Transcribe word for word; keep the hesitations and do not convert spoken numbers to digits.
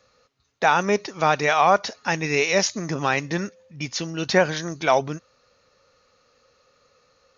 Damit war der Ort eine der ersten Gemeinden, die zum lutherischen Glauben